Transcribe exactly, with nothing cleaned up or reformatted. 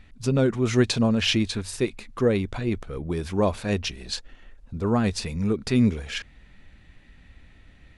The note was written on a sheet of thick grey paper with rough edges, and the writing looked English.